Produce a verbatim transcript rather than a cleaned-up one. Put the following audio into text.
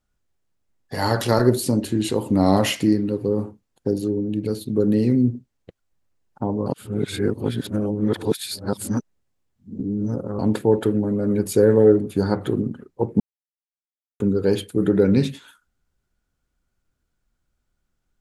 Ja, klar gibt es natürlich auch nahestehendere Personen, die das übernehmen. Aber für die Verantwortung man dann jetzt selber irgendwie hat und ob man gerecht wird oder nicht.